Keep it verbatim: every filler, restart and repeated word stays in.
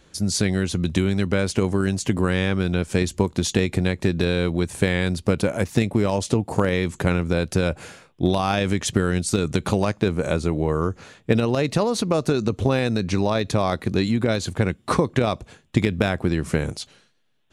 And singers have been doing their best over Instagram and uh, Facebook to stay connected uh, with fans, but uh, I think we all still crave kind of that uh, live experience, the the collective, as it were. In L A, tell us about the, the plan, the July Talk, that you guys have kind of cooked up to get back with your fans.